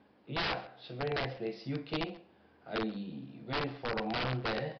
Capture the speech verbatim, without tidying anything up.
Yeah, it's a very nice place. U K, I went for a month there.